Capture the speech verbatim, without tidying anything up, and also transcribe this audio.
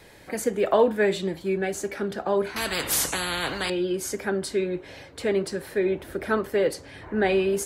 Like I said, the old version of you may succumb to old habits, uh, may succumb to turning to food for comfort, may